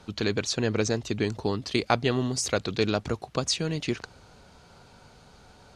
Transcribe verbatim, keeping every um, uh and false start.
tutte le persone presenti ai due incontri abbiamo mostrato della preoccupazione circa